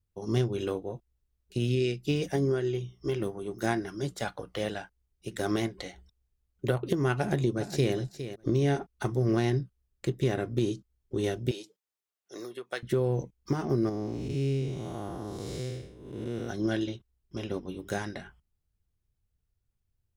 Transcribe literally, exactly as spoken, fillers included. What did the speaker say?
me wi lobo kiye ki anywali me lobo Uganda me cako tela i gamente. Dok i mwaka alip acel mia abungwen ki pyerabic wi abic onuco pa jo ma onongo anywali me lobo Uganda.